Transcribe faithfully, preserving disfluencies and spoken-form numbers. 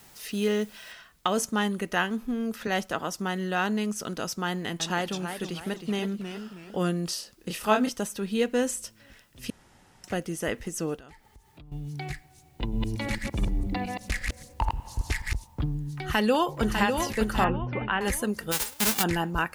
viel aus meinen Gedanken, vielleicht auch aus meinen Learnings und aus meinen Entscheidungen für dich mitnehmen. Und ich freue mich, dass du hier bist. Viel Spaß bei dieser Episode. Hallo und Hallo herzlich willkommen zu Alles im Griff, Online-Marketing.